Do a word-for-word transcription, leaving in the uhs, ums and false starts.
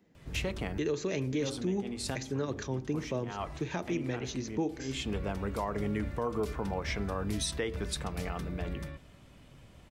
Chicken. It also engaged two external accounting firms to help him manage his books. To them regarding a new burger promotion or a new steak that's coming on the menu.